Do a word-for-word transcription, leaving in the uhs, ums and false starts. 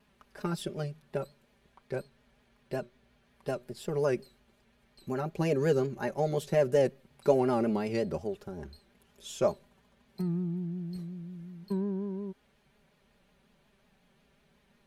constantly dup, dup, dup, dup. It's sort of like when I'm playing rhythm, I almost have that going on in my head the whole time. So.